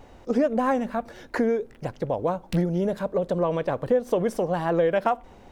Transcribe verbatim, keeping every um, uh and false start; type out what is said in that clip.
เลือกได้นะครับคืออยากจะบอกว่าวิวนี้นะครับเราจำลองมาจากประเทศสวิตเซอร์แลนด์เลยนะครับ